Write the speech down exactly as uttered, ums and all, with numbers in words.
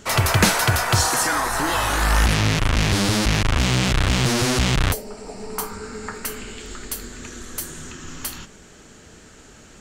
It's in our blood.